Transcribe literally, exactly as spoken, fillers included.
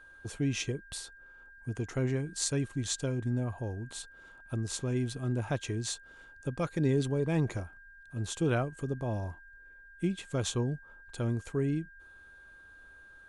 The three ships, with the treasure safely stowed in their holds and the slaves under hatches, the buccaneers weighed anchor and stood out for the bar, each vessel towing three